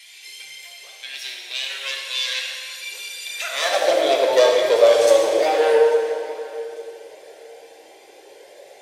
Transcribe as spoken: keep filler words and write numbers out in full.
I'm going to leave again because I was on the water.